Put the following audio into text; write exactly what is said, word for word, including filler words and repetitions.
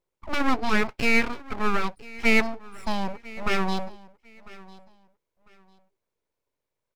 Mywyd ger rwyl dim ffôn melon.